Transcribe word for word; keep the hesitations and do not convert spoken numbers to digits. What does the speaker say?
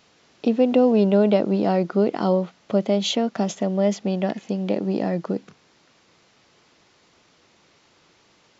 even though we know that we are good our potential customers may not think that we are good